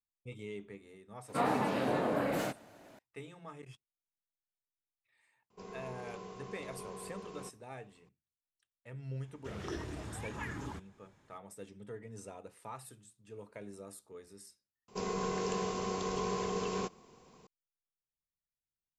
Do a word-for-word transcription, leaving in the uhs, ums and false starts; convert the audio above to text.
Peguei, peguei. Nossa, são muitos lugares. Tem uma região. Depende, assim, ó, o centro da cidade é muito bonito. É uma cidade muito limpa, tá? Uma cidade muito organizada, fácil de, de localizar as coisas.